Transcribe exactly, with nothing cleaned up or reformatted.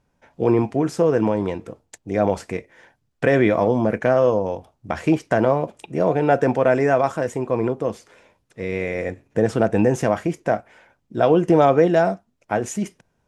un impulso del movimiento. Digamos que previo a un mercado bajista, ¿no? Digamos que en una temporalidad baja de cinco minutos eh, tenés una tendencia bajista. La última vela alcista